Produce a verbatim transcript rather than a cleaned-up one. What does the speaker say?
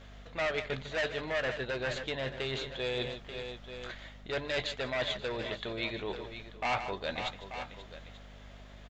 Навика izađe morate da ga skinete isto jer nećete moći da uđete u igru ako ga niste.